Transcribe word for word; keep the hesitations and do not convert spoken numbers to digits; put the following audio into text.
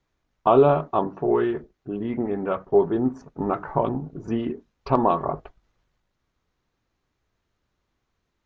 Alle Amphoe liegen in der Provinz Nakhon Si Thammarat.